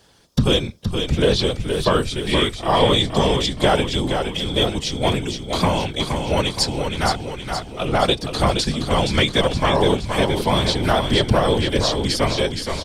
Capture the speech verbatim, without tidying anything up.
putting putting pleasure first. First. Always doing what you gotta do, and let what you want to do come if you want it to, and not allow it to come to you. Don't make that a priority. Having fun should not be a priority. That should be something that